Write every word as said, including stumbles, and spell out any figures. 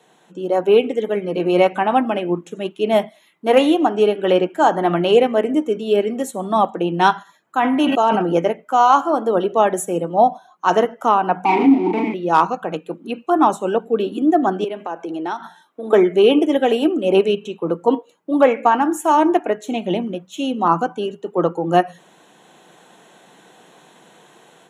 தீர, வேண்டுதல்கள் நிறைவேற, கணவன் மனை ஒற்றுமைக்குன்னு நிறைய மந்திரங்கள் இருக்குது. அதை நம்ம நேரம் அறிந்து திதி அறிந்து சொன்னோம் அப்படின்னா கண்டிப்பாக நம்ம எதற்காக வந்து வழிபாடு செய்கிறோமோ அதற்கான பலன் உடனடியாக கிடைக்கும். இப்போ நான் சொல்லக்கூடிய இந்த மந்திரம் பார்த்தீங்கன்னா உங்கள் வேண்டுதல்களையும் நிறைவேற்றி கொடுக்கும், உங்கள் பணம் சார்ந்த பிரச்சனைகளையும் நிச்சயமாக தீர்த்து கொடுக்குங்க.